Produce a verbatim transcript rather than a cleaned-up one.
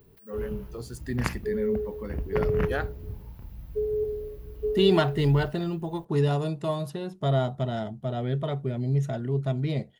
problema. Entonces tienes que tener un poco de cuidado, ¿ya? Sí, Martín, voy a tener un poco de cuidado entonces para, para, para ver, para cuidar mi salud también.